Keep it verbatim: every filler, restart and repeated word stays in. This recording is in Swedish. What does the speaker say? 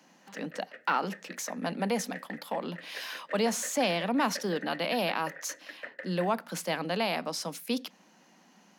inte allt liksom, men, men det är som en kontroll. Och det jag ser i de här studierna, det är att lågpresterande elever som fick